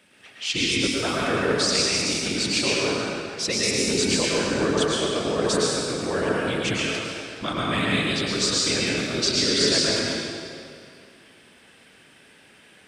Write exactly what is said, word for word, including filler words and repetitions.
She's the founder of Saint Stephen's Children. Saint Stephen's Children works with the poorest of the poor in Egypt. Mama May is a recipient of this year's second